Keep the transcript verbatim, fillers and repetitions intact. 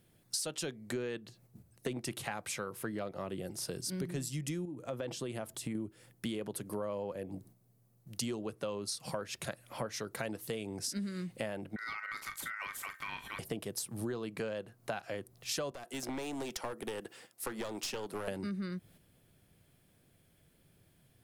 such a good thing to capture for young audiences, mm-hmm. because you do eventually have to be able to grow and deal with those harsh, harsher kind of things. Mm-hmm. And I think it's really good that a show that is mainly targeted for young children. Mm-hmm.